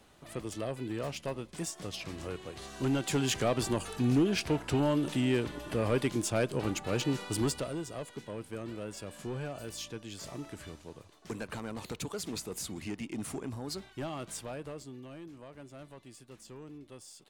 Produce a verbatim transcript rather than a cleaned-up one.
Für das laufende Jahr startet, ist das schon holprig. Und natürlich gab es noch null Strukturen, die der heutigen Zeit auch entsprechen. Das musste alles aufgebaut werden, weil es ja vorher als städtisches Amt geführt wurde. Und dann kam ja noch der Tourismus dazu. Hier die Info im Hause? Ja, zweitausendneun war ganz einfach die Situation, dass